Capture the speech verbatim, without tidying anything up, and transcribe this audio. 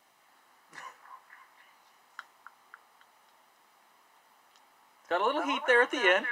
Got a little heat there at the end.